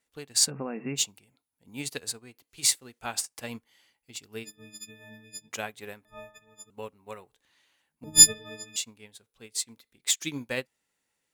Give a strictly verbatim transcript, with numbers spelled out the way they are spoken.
played a Civilization game and used it as a way to peacefully pass the time as you laid and dragged your empire into the modern world. Most Civilization games I've played seem to be extreme bed